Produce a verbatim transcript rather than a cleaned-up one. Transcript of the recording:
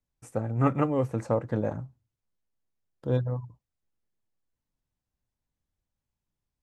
Está, no, no me gusta el sabor que le da. Pero